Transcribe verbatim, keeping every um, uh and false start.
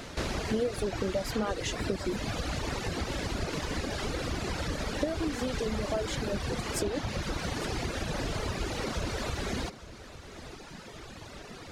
Wir suchen das Magische für Sie. Hören Sie den Geräuschen wirklich zu?